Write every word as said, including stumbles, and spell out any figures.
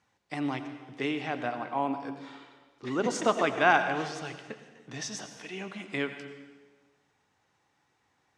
And like, they had that like all little stuff like that. I was like, this is a video game. It,